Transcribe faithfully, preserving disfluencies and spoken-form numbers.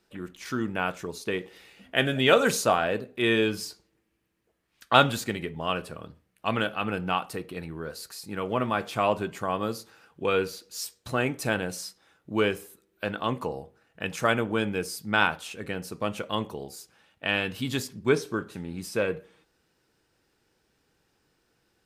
your true natural state. And then the other side is, I'm just going to get monotone. I'm going to, I'm going to not take any risks. You know, one of my childhood traumas was playing tennis with an uncle and trying to win this match against a bunch of uncles. And he just whispered to me, he said,